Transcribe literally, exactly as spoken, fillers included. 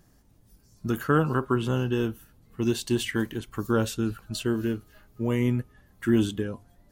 The current representative for this district is Progressive Conservative Wayne Drysdale.